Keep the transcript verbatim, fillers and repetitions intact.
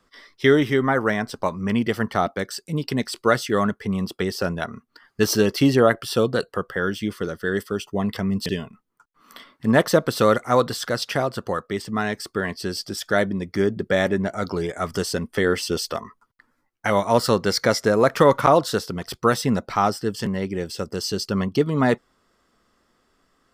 Here you hear my rants about many different topics, and you can express your own opinions based on them. This is a teaser episode that prepares you for the very first one coming soon. In the next episode, I will discuss child support based on my experiences describing the good, the bad, and the ugly of this unfair system. I will also discuss the electoral college system, expressing the positives and negatives of this system and giving my